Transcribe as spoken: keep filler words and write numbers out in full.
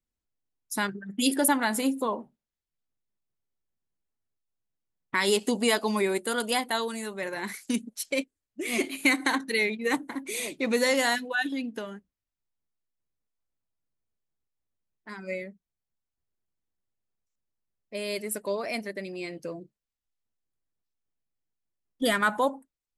San Francisco, San Francisco. Ay, estúpida como yo, voy todos los días a Estados Unidos, ¿verdad? Che, atrevida. Yo pensaba que quedaba en Washington. A ver, eh, te sacó entretenimiento. Se llama Pop.